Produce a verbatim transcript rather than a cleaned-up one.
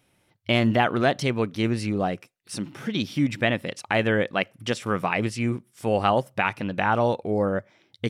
And that roulette table gives you like some pretty huge benefits. Either it like just revives you full health back in the battle, or it